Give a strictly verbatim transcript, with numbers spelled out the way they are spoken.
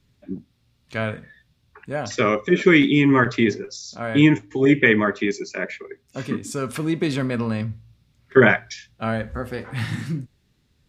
Got it. Yeah. So officially Ian Martizes. All right. Ian Felipe Martizes, actually. Okay, so Felipe is your middle name. Correct. All right, perfect.